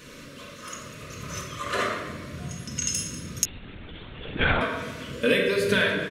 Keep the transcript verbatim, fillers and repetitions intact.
Yeah. I think this time